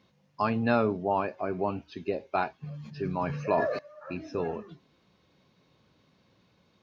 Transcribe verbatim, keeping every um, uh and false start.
"I know why I want to get back to my flock," he thought.